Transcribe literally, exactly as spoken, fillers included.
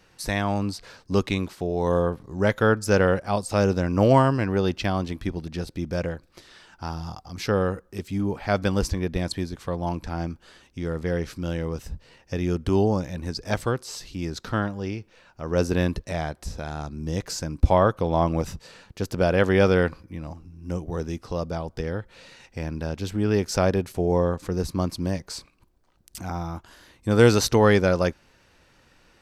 sounds, looking for records that are outside of their norm and really challenging people to just be better. Uh, I'm sure if you have been listening to dance music for a long time, you are very familiar with Eddie O'Doul and his efforts. He is currently a resident at uh, Mix and Park, along with just about every other, you know, noteworthy club out there, and uh, just really excited for, for this month's Mix. Uh, you know, there's a story that I like.